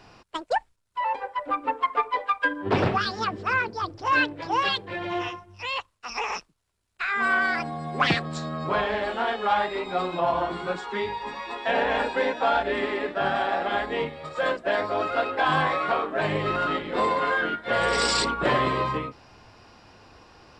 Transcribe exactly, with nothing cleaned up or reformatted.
Thank you. When I'm riding along the street, everybody that I meet says, there goes the guy crazy, oh sweet Daisy, Daisy.